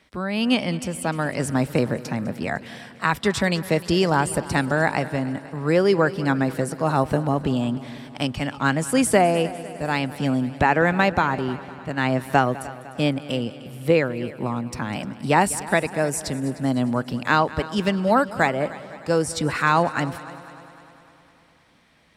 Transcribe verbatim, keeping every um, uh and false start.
Spring into summer is my favorite time of year. After turning fifty last September, I've been really working on my physical health and well-being and can honestly say that I am feeling better in my body than I have felt in a very long time. Yes, credit goes to movement and working out, but even more credit goes to how I'm